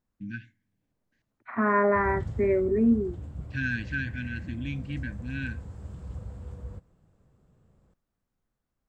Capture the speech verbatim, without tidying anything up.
เห็นปะพาราเซลลิงใช่ใช่พาราเซลลิงที่แบบว่า